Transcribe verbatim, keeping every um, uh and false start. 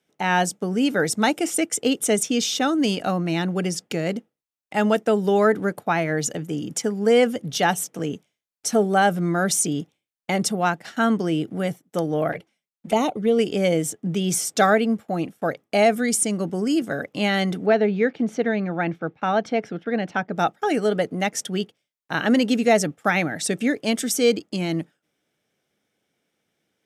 as believers. Micah six eight says, He has shown thee, O man, what is good and what the Lord requires of thee, to live justly, to love mercy, and to walk humbly with the Lord. That really is the starting point for every single believer. And whether you're considering a run for politics, which we're going to talk about probably a little bit next week, uh, I'm going to give you guys a primer. So if you're interested in